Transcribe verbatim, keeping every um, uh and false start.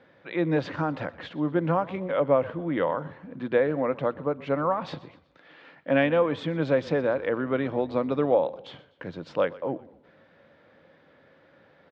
In this context, we've been talking about who we are. Today, I want to talk about generosity. And I know as soon as I say that, everybody holds onto their wallet, because it's like, oh,